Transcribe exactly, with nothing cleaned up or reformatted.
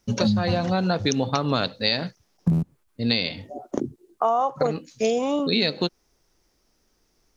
kesayangan Nabi Muhammad ya. Ini. Oh, kucing. Iya, kucing.